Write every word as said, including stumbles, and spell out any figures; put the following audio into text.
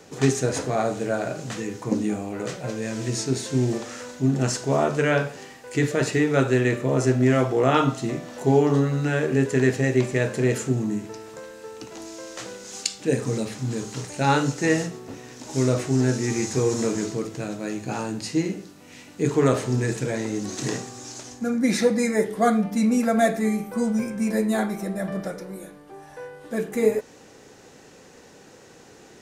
Questa squadra del Cognolo aveva messo su una squadra che faceva delle cose mirabolanti con le teleferiche a tre funi, cioè con la fune portante, con la fune di ritorno che portava i ganci e con la fune traente. Non vi so dire quanti mila metri cubi di legnami che abbiamo portato via, perché